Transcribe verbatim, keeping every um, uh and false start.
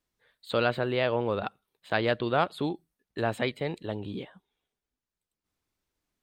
Solasaldia egongo da, saiatu da zu lasaitzen langilea.